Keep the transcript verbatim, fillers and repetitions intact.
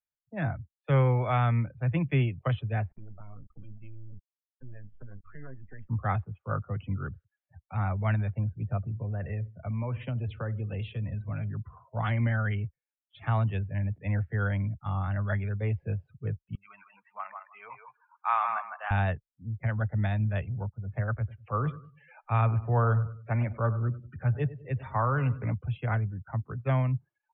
Yeah. So um, I think the question is asking about what we do in the sort of pre-registration process for our coaching groups. Uh, one of the things we tell people that if emotional dysregulation is one of your primary challenges and it's interfering on a regular basis with you doing the things you want to do, um, that we kind of recommend that you work with a therapist first uh, before signing up for our groups, because it's it's hard and it's going to push you out of your comfort zone.